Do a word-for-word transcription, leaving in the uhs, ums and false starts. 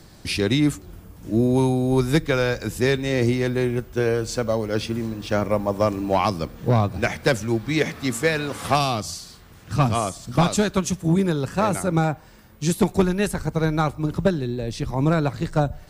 الشريف. والذكرى الثانية هي ليلة سبعة والعشرين من شهر رمضان المعظم. واضح. نحتفلوا باحتفال خاص خاص, خاص. بعد شوية تنشوفوا وين الخاص. نعم. ما جست نقول للناس خاطر نعرف من قبل الشيخ عمران الحقيقة